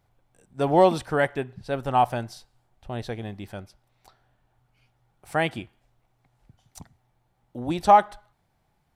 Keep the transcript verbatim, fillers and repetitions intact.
The world is corrected. Seventh in offense, twenty-second in defense. Frankie, we talked